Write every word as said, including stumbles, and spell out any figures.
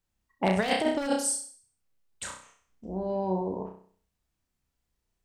I've read the books. Tw- oh.